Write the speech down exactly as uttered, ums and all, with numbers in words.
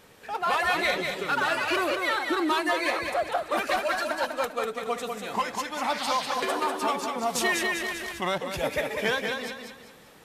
만약에 아, 만, 그럼, 그럼 만약에 이렇게 걸쳐서 먹는 걸 거야. 이렇게 걸쳤으면 거의 집은 합쳐. 집은 합쳐. 그래.